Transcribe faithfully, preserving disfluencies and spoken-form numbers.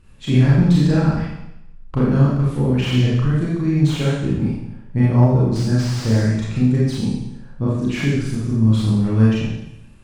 She happened to die, but not before she had perfectly instructed me in all that was necessary to convince me of the truth of the Muslim religion.